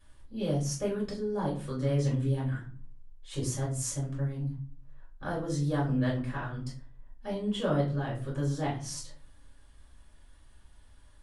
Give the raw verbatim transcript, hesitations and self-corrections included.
"Yes, they were delightful days in Vienna," she said, simpering. "I was young then, Count. I enjoyed life with a zest."